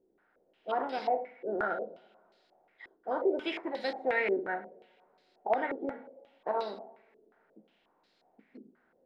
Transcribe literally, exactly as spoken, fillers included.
وانا بحس اه هو انت بتيجي اختلافات شوية بقى. هو انا بحس اه